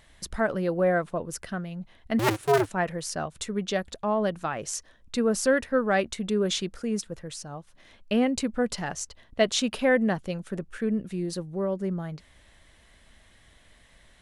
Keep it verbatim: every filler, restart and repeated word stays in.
was partly aware of what was coming, and had fortified herself to reject all advice, to assert her right to do as she pleased with herself, and to protest that she cared nothing for the prudent views of worldly minded.